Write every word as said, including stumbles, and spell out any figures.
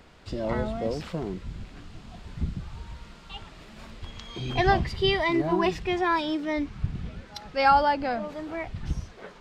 Towels both on. It looks cute, and yeah. the whiskers aren't even. They are Lego. Golden bricks.